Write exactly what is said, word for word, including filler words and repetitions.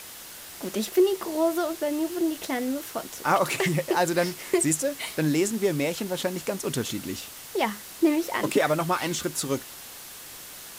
Gut, ich bin die Große und bei mir wurden die Kleinen bevorzugt. Ah, okay. Also dann, siehst du, dann lesen wir Märchen wahrscheinlich ganz unterschiedlich. Ja, nehme ich an. Okay, aber nochmal einen Schritt zurück.